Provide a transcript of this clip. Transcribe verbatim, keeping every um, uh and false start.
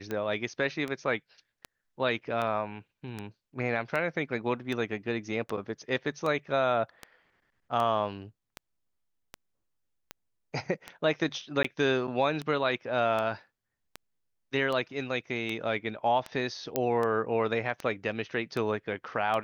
though, like especially if it's like like um hmm, man, I'm trying to think like what would be like a good example if it's if it's like uh um like the ch- like the ones where like uh they're like in like a like an office or or they have to like demonstrate to like a crowd